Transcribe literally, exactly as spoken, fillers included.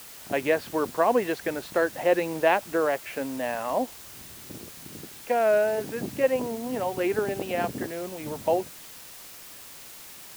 I guess we're probably just going to start heading that direction now, because it's getting, you know, later in the afternoon. We were both